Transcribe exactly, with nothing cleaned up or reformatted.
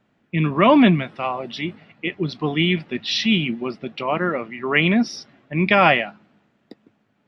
In Roman mythology, it was believed that she was the daughter of Uranus and Gaia.